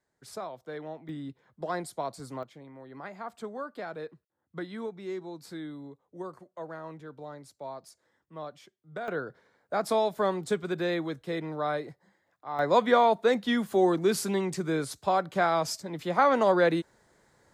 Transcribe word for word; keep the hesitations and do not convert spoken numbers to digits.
yourself. They won't be blind spots as much anymore. You might have to work at it, but you will be able to work around your blind spots much better. That's all from Tip of the Day with Caden Wright. I love y'all. Thank you for listening to this podcast. And if you haven't already,